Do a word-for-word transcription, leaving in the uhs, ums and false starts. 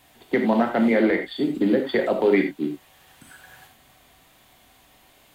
και μονάχα μία λέξη, η λέξη απορρίπτει.